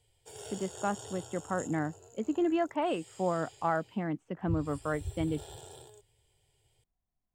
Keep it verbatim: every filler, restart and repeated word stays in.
to discuss with your partner, is it going to be okay for our parents to come over for extended